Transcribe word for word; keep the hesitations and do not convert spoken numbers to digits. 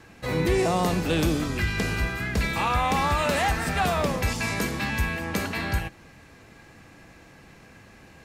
Neon blue.